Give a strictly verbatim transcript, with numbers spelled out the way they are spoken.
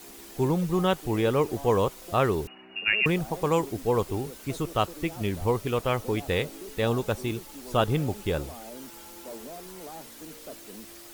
কুৰুমব্ৰুনাড পৰিয়ালৰ ওপৰত আৰু আইনৰিনসকলৰ ওপৰতো কিছু তাত্ত্বিক নিৰ্ভৰশীলতাৰ সৈতে তেওঁলোক আছিল স্বাধীন মুখীয়াল।